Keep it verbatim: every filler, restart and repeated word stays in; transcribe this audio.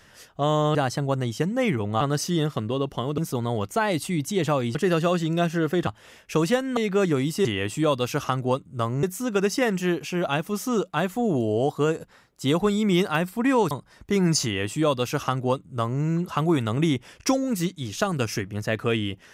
呃，这相关的一些内容啊，那吸引很多的朋友的，因此呢，我再去介绍一下这条消息，应该是非常。首先，那个有一些也需要的是韩国能资格的限制是 F 四、F 五和结婚移民 F 六，并且需要的是韩国能韩国语能力中级以上的水平才可以。